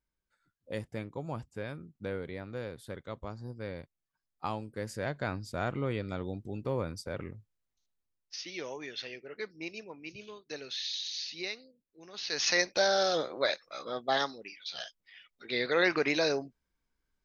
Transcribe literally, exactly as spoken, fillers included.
Estén como estén, deberían de ser capaces de, aunque sea cansarlo y en algún punto vencerlo. Sí, obvio, o sea, yo creo que mínimo, mínimo de los cien unos sesenta bueno, va- van a morir, o sea, porque yo creo que el gorila de un